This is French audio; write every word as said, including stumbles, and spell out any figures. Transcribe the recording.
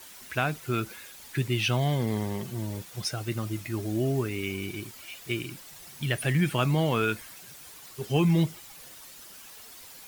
plaques que, que des gens ont, ont conservé dans des bureaux et, et il a fallu vraiment euh, remonter.